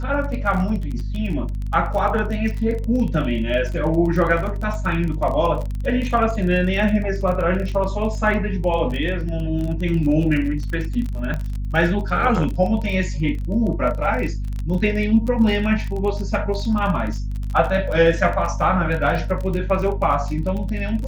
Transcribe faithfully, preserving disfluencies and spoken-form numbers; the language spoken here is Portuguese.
o cara ficar muito em cima, a quadra tem esse recuo também, né? O jogador que tá saindo com a bola, e a gente fala assim, né? Nem arremesso lateral, a gente fala só saída de bola mesmo, não tem um nome muito específico, né? Mas no caso, como tem esse recuo para trás, não tem nenhum problema, tipo, você se aproximar mais. Até é, se afastar, na verdade, para poder fazer o passe. Então não tem nenhum